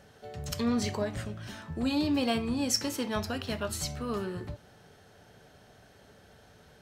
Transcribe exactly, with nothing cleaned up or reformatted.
On dit quoi? Ils font oui Mélanie, est-ce que c'est bien toi qui as participé au...